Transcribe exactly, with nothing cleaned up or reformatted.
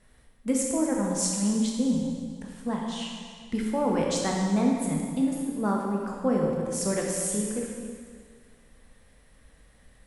This bordered on a strange theme, the flesh, before which that immense and innocent love recoiled with a sort of sacred